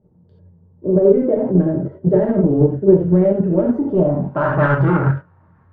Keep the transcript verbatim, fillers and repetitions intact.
Later that month, Diamond was rammed once again by Baldur.